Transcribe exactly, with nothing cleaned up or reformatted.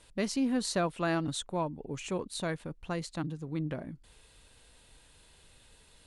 Bessie herself lay on a squab or short sofa placed under the window.